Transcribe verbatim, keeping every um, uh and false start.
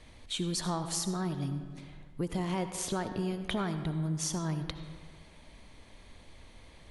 She was half smiling, with her head slightly inclined on one side.